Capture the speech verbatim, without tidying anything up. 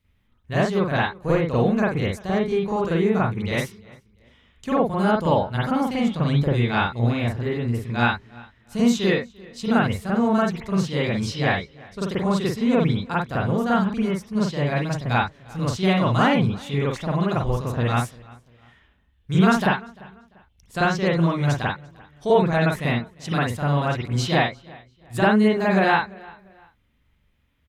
ラジオから声と音楽で伝えていこうという番組です。今日この後、中野選手とのインタビューがオンエアされるんですが、先週、島根スサノーマジックとの試合がに試合、そして今週水曜日に秋田ノーザンハピネスとの試合がありましたが、その試合の前に収録したものが放送されます。見ました。さん試合とも見ました。ホーム開幕戦、島根スサノーマジックに試合。残念ながら、